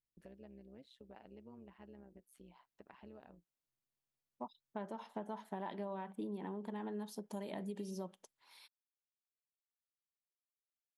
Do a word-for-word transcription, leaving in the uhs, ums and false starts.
موتزاريلا من الوش، وبقلبهم لحد ما بتسيح، بتبقى حلوة قوي. تحفة تحفة تحفة، لا جوعتيني، انا ممكن اعمل نفس الطريقة دي بالظبط.